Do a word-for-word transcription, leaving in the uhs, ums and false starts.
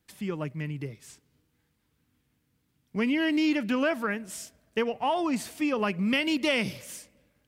feel like many days. When you're in need of deliverance, it will always feel like many days